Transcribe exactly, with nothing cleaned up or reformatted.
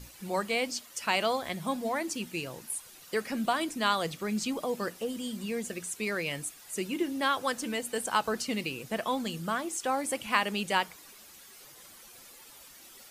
mortgage, title, and home warranty fields. Their combined knowledge brings you over eighty years of experience, so you do not want to miss this opportunity that only my stars academy dot com